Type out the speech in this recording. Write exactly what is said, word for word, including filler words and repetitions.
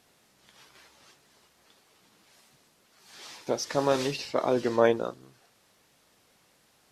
Das kann man nicht verallgemeinern.